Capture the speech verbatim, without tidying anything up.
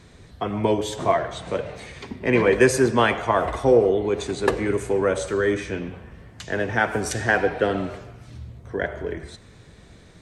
on most cars. But anyway, this is my car, Cole, which is a beautiful restoration, and it happens to have it done correctly.